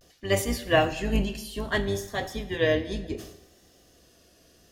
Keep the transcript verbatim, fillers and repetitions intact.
Placé sous la juridiction administrative de la Ligue